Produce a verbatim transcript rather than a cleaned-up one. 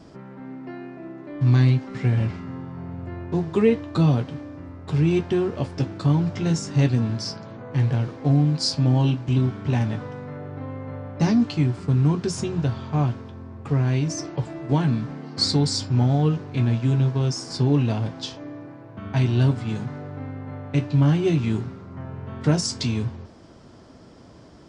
My prayer. O great God, creator of the countless heavens and our own small blue planet, thank you for noticing the heart cries of one so small in a universe so large. I love you, admire you, trust you.